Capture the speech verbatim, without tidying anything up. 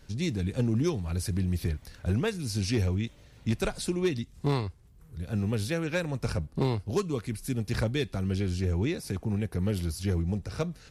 جديدة، لأنه اليوم على سبيل المثال المجلس الجهوي يترأس الوالي م. لأنه المجلس الجهوي غير منتخب. م. غدوة كي بتصير انتخابات على المجالس الجهوية سيكون هناك مجلس جهوي منتخب